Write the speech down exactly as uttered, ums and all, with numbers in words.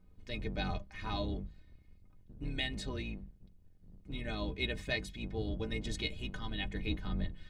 think about how mentally, you know, it affects people when they just get hate comment after hate comment.